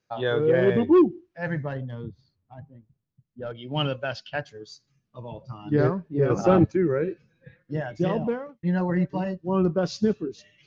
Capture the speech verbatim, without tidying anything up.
Yogi. Everybody knows, I think, Yogi, one of the best catchers of all time. Yeah, yeah. yeah. Son too, right? Yeah, Del Barrow. You know where he played? One of the best sniffers.